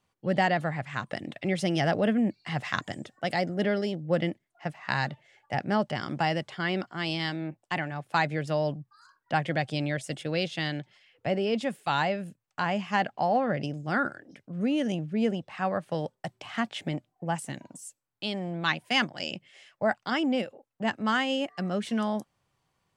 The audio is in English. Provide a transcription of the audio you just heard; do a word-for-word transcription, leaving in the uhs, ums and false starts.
would that ever have happened? And you're saying, yeah, that wouldn't have happened. Like, I literally wouldn't have had that meltdown. By the time I am, I don't know, five years old, Doctor Becky, in your situation, by the age of five, I had already learned really, really powerful attachment lessons in my family, where I knew that my emotional